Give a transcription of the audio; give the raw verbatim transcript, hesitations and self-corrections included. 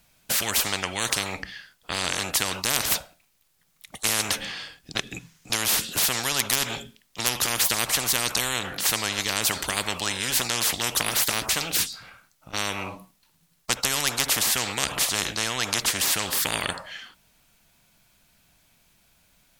force them into working uh, until death. And th- there's some really good low-cost options out there, and some of you guys are probably using those low-cost options. Um, but they only get you so much. They, they only get you so far.